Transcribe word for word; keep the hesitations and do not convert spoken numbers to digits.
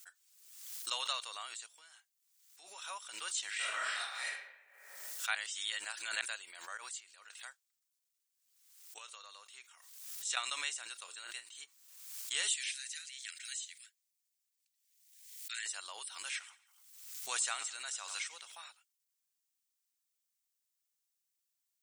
楼道走廊有些昏暗，不过还有很多寝室的门打开，还是洗烟的人在里面玩游戏聊着天。我走到楼梯口，想都没想就走进了电梯，也许是在家里养成的习惯。按下楼层的时候，我想起了那小子说的话了。